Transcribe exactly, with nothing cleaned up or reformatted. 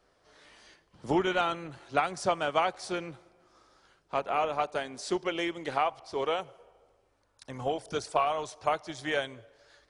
Wurde dann langsam erwachsen, hat, hat ein super Leben gehabt, oder? Im Hof des Pharaos praktisch wie ein